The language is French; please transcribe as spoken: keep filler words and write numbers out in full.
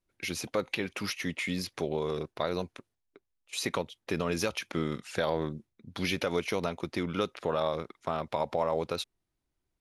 Je sais pas quelle touche tu utilises pour, euh, par exemple, tu sais, quand tu es dans les airs, tu peux faire euh, bouger ta voiture d'un côté ou de l'autre pour la, enfin, par rapport à la rotation.